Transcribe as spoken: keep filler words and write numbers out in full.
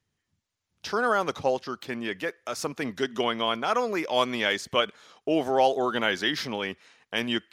turn around the culture? Can you get uh, something good going on, not only on the ice, but overall organizationally? And you